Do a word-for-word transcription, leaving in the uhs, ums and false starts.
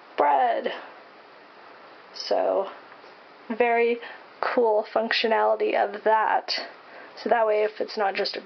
bread. So very cool functionality of that. So that way, if it's not just a